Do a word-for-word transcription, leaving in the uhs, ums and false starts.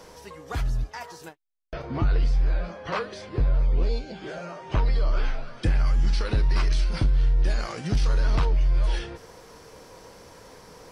So you rappers be actors, man. Molly's, perks, lean, pull me up. Down, you try that bitch. Down, you try that hoe.